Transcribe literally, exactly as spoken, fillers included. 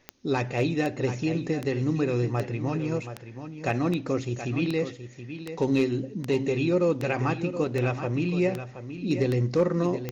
La caída creciente del número de matrimonios canónicos y civiles, con el deterioro dramático de la familia y del entorno